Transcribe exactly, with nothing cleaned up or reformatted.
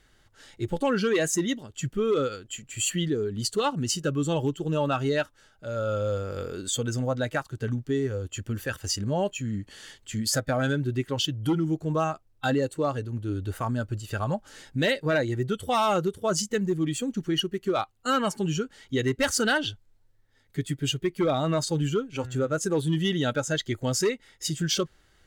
Et pourtant le jeu est assez libre, tu peux, euh, tu, tu suis le, l'histoire, mais si tu as besoin de retourner en arrière euh, sur des endroits de la carte que tu as loupé, euh, tu peux le faire facilement. Tu, tu, ça permet même de déclencher deux nouveaux combats aléatoires et donc de, de farmer un peu différemment. Mais voilà, il y avait deux trois, deux, trois items d'évolution que tu pouvais choper que à un instant du jeu. Il y a des personnages que tu peux choper que à un instant du jeu. Genre mmh. tu vas passer dans une ville, il y a un personnage qui est coincé, si tu le chopes